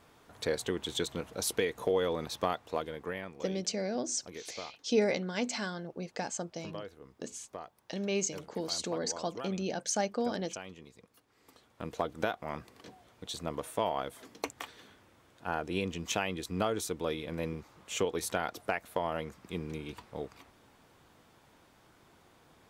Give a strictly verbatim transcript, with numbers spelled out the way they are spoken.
tester, which is just a, a spare coil and a spark plug and a ground lead. The materials. I get spark. Here in my town, we've got something that's an amazing, cool store. It's called Indie Upcycle, and it's change anything. Unplug that one, which is number five. Uh, the engine changes noticeably, and then shortly starts backfiring in the. Or